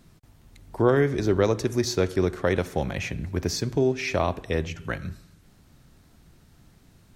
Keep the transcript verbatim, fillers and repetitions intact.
Grove is a relatively circular crater formation with a simple, sharp-edged rim.